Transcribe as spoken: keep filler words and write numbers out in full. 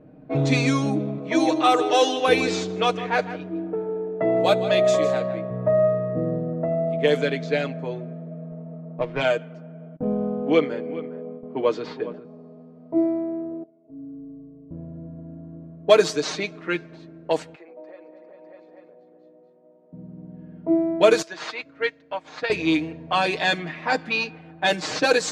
To you, you are always not happy. What makes you happy? He gave that example of that woman who was a sinner. What is the secret of contentment? What is the secret of saying, I am happy and satisfied?